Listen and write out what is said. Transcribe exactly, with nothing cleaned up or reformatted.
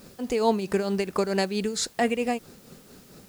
La variante Omicron del coronavirus agrega